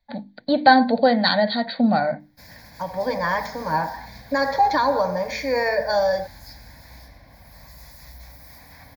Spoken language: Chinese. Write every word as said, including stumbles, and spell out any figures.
不一般不会拿着它出门。啊，不会拿它出门。那通常我们是呃。